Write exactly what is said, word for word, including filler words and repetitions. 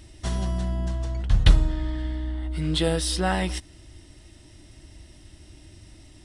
And just like